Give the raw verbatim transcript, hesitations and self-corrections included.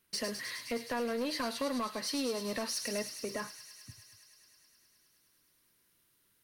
et tal on isa surmaga siiani raske leppida.